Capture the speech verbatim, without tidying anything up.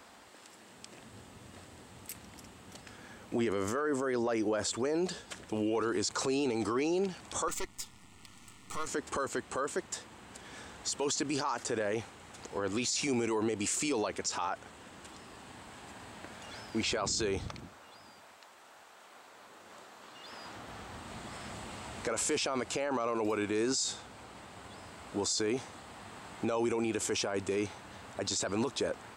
We have a very, very light west wind. The water is clean and green. Perfect. Perfect, perfect, perfect. Supposed to be hot today, or at least humid, or maybe feel like it's hot. We shall see. Got a fish on the camera. I don't know what it is. We'll see. No, we don't need a fish I D. I just haven't looked yet.